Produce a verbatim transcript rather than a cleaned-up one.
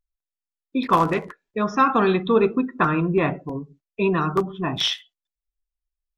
Il codec è usato nel lettore QuickTime di Apple e in Adobe Flash.